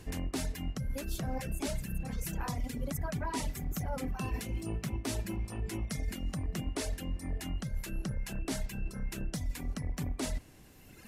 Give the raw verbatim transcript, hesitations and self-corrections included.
It sure takes the first time, but it's got right so far.